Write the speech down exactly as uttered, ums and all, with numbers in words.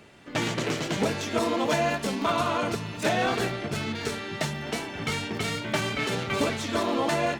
What you gonna wear tomorrow? Tell me. What you gonna wear